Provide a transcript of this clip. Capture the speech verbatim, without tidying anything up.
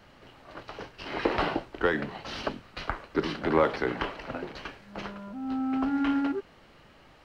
Greg, good, good luck to you.